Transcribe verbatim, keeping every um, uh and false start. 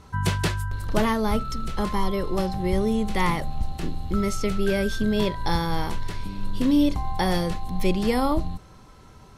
What I liked about it was really that Mister Villa, he made a he made a video